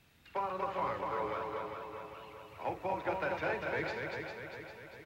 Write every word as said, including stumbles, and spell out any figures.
Spot on the farm for a while. I hope Paul's got that tank fixed.